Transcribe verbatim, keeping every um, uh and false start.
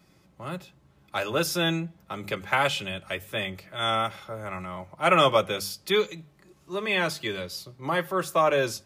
What? I listen. I'm compassionate, I think. Uh, I don't know. I don't know about this. Do, let me ask you this. My first thought is,